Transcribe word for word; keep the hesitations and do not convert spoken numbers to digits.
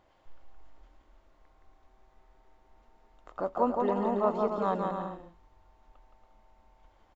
в каком плену во вьетнаме